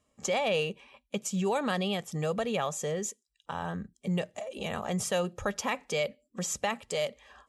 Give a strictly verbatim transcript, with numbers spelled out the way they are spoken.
day, it's your money. It's nobody else's. Um, and, you know, and so protect it, respect it,